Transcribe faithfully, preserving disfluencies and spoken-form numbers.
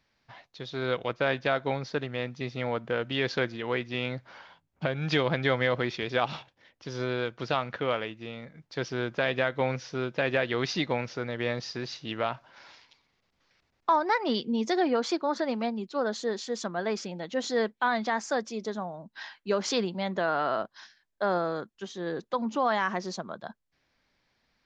就是我在一家公司里面进行我的毕业设计，我已经很久很久没有回学校，就是不上课了，已经就是在一家公司，在一家游戏公司那边实习吧。哦，那你你这个游戏公司里面，你做的是是什么类型的？就是帮人家设计这种游戏里面的，呃，就是动作呀，还是什么的？